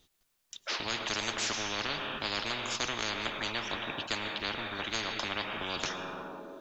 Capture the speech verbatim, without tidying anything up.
Шулай төренеп чыгулары аларның хөр вә мөэминә хатын икәнлекләрен белергә якынрак буладыр.